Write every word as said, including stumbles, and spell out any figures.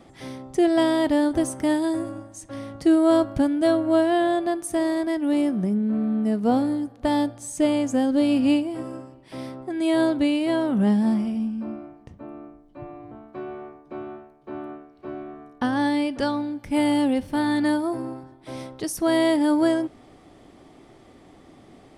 to light up the skies, to open the world and send it reeling. A voice that says I'll be here and you'll be alright. I don't care if I know just where I will